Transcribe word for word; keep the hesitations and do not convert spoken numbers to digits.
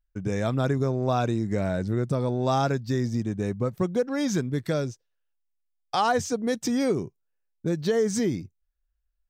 today. I'm not even going to lie to you guys. We're going to talk a lot of Jay-Z today, but for good reason, because I submit to you that Jay-Z